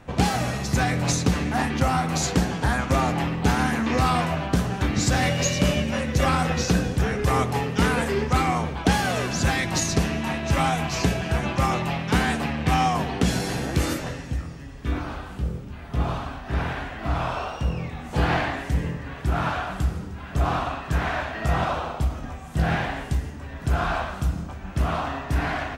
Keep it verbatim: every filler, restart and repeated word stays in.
Sex and drugs and rock and roll. Sex and drugs and rock and roll. Sex and drugs and rock and roll. Rock and roll. Sex, drugs, rock and roll. Sex, drugs, rock and roll.